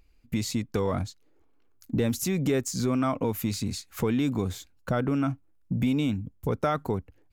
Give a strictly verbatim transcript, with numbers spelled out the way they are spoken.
P C Towers. Dem still get zonal offices for Lagos, Kaduna, Benin, Port Harcourt,